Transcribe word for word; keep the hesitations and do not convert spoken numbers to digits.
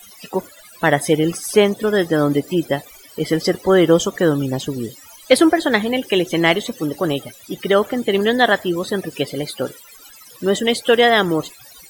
para ser el centro desde donde Tita es el ser poderoso que domina su vida. Es un personaje en el que el escenario se funde con ella, y creo que en términos narrativos enriquece la historia. No es una historia de amor,